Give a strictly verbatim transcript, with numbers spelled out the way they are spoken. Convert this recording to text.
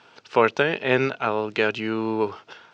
Forte, and I'll get you